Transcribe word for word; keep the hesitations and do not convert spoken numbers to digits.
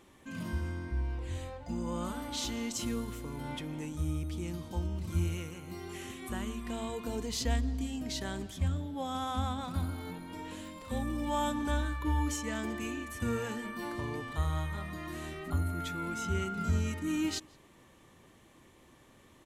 我是秋风中的一片红叶，在高高的山顶上眺望，通往那故乡的村口旁，仿佛出现你的